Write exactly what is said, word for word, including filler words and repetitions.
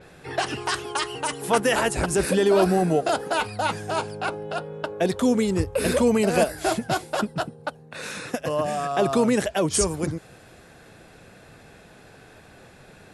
فضيحة حمزة الفلالي ومومو. الكومين الكومين غ الكومين غ أو شوف